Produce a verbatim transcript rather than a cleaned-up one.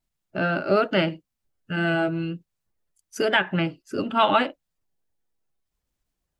ờ, ớt này, ờ, sữa đặc này, sữa ống thọ ấy.